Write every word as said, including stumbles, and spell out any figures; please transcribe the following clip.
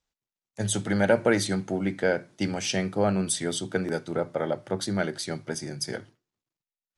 En su primera aparición pública, Timoshenko anunció su candidatura para la próxima elección presidencial.